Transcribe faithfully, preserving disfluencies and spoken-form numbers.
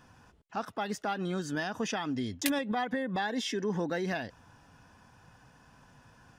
हक पाकिस्तान न्यूज़ में खुश आमदीद। एक बार फिर बारिश शुरू हो गई है।